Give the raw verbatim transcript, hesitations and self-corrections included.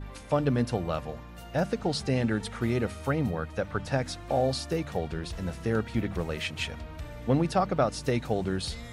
Fundamental level, ethical standards create a framework that protects all stakeholders in the therapeutic relationship. When we talk about stakeholders,